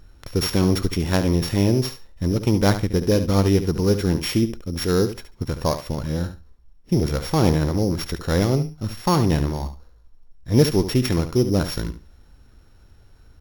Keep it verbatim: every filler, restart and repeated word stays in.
the stones which he had in his hands, and looking back at the dead body of the belligerent sheep, observed, with a thoughtful air, "He was a fine animal, Mister Crayon, a fine animal, and this will teach him a good lesson."